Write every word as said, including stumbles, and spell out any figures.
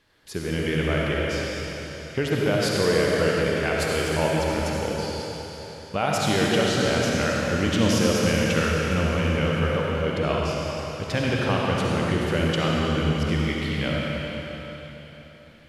of innovative ideas. Here's the best story I've heard that encapsulates all these principles. Last year, Justin Essner, the regional sales manager in Orlando for Hilton Hotels, attended a conference where my good friend John Newman was giving a keynote.